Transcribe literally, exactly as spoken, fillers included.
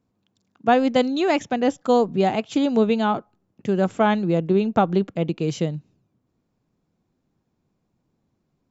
but with the new expanded scope we are actually moving out to the front we are doing public education